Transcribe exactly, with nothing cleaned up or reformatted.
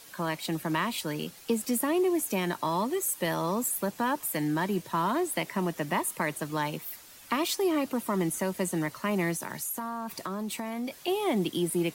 collection from Ashley is designed to withstand all the spills, slip-ups, and muddy paws that come with the best parts of life. Ashley high-performance sofas and recliners are soft, on-trend, and easy to